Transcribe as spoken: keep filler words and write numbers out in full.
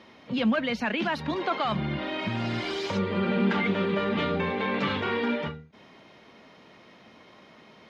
Y en muebles arribas punto com.